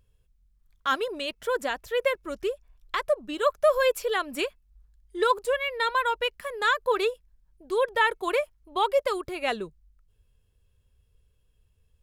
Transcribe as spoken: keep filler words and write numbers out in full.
আমি মেট্রো যাত্রীদের প্রতি এত বিরক্ত হয়েছিলাম যে লোকজনের নামার অপেক্ষা না করেই দুড়দাড় করে বগিতে উঠে গেল!